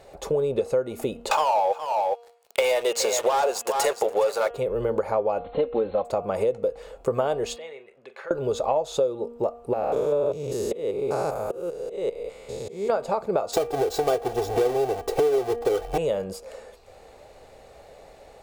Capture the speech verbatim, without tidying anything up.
twenty to thirty feet tall, and it's as wide as the temple was, and I can't remember how wide the temple is off the top of my head, but from my understanding, the curtain was also like, you're not talking about something that somebody could just go in and tear with their hands.